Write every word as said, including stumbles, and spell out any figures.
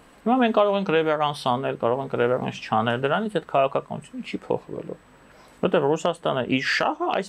Հիմա մենք կարող ենք ռևերանս անել, կարող ենք ռևերանս չանել, դրանից այդ քաղաքականությունը չի փոխվելու։ Որտեղ Ռուսաստանը իր շահը այս